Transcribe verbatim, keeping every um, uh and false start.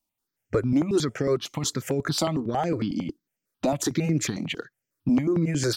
But Nu's approach puts the focus on why we eat. That's a game changer. Nu uses